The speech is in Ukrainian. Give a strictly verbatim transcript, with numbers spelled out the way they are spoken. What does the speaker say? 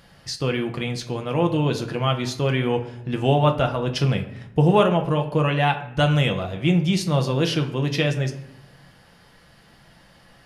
історію українського народу, зокрема в історію Львова та Галичини. Поговоримо про короля Данила. Він дійсно залишив величезний